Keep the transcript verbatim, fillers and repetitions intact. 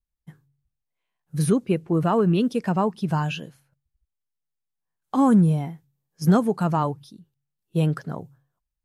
W zupie pływały miękkie kawałki warzyw. O nie, znowu kawałki, jęknął.